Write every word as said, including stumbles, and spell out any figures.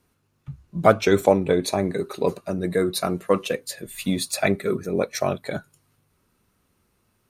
Bajo Fondo Tango Club and the Gotan Project have fused tango with electronica.